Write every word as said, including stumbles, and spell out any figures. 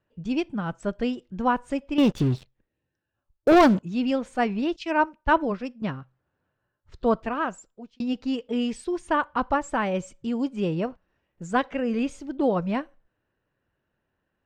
девятнадцать двадцать три. Он явился вечером того же дня. В тот раз ученики Иисуса, опасаясь иудеев, закрылись в доме,